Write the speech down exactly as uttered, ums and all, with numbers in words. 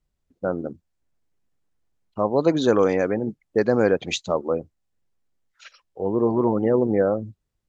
Efendim. Tavla da güzel oyun ya. Benim dedem öğretmiş tavlayı. Olur olur oynayalım ya.